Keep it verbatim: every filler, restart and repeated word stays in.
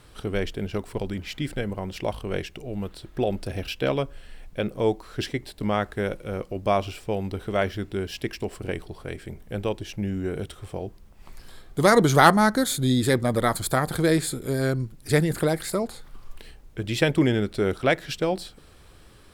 geweest en is ook vooral de initiatiefnemer aan de slag geweest om het plan te herstellen en ook geschikt te maken uh, op basis van de gewijzigde stikstofregelgeving. En dat is nu uh, het geval. Er waren bezwaarmakers, die zijn naar de Raad van State geweest. Uh, zijn die in het gelijk gesteld? Uh, die zijn toen in het uh, gelijk gesteld.